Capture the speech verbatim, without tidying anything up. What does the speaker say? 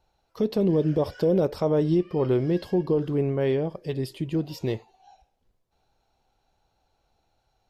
Cotton Warburton a travaillé pour le Metro-Goldwyn-Mayer et les studios Disney.